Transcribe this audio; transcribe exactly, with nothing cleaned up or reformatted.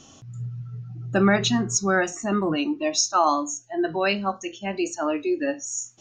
The merchants were assembling their stalls, and the boy helped a candy seller do this.